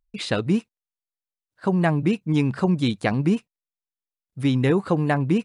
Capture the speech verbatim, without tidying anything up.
Sợ biết. Không năng biết nhưng không gì chẳng biết. Vì nếu không năng biết,